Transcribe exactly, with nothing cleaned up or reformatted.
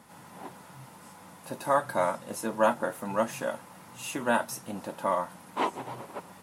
Tatarka is a rapper from Russia. She raps in Tatar.